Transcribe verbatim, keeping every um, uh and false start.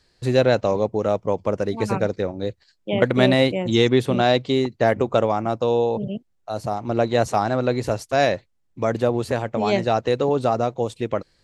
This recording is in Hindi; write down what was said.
प्रोसीजर रहता होगा, पूरा प्रॉपर तरीके से हाँ। करते होंगे। यस बट मैंने यस ये यस भी सुना है कि टैटू करवाना तो आसान, मतलब कि आसान है, मतलब कि सस्ता है। बट जब उसे हटवाने यस। जाते हैं तो वो ज़्यादा कॉस्टली पड़ता है।